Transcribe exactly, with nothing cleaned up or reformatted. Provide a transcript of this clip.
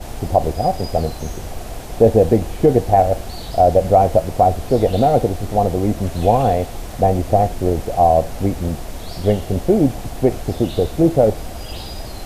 to public health in some instances. There's a big sugar tariff uh, that drives up the price of sugar in America. This is one of the reasons why manufacturers of sweetened drinks and foods switch to fructose glucose